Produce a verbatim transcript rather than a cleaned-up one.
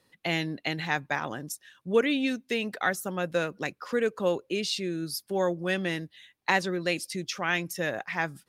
and and have balance. What do you think are some of the like critical issues for women as it relates to trying to have